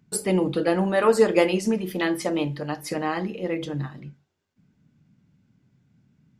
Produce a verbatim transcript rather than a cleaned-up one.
sostenuto da numerosi organismi di finanziamento nazionali e regionali.